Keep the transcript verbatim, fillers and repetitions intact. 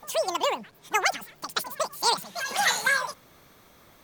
Tree in the blue room. The White House takes special space seriously.